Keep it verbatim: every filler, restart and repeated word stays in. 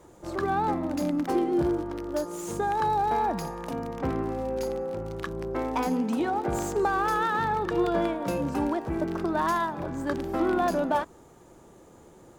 Thrown into the sun, and your smile blends with the clouds that flutter by.